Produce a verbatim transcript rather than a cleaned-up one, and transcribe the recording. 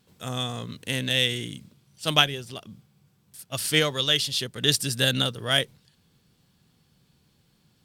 um, in a somebody is a failed relationship or this, this, that, and other, right?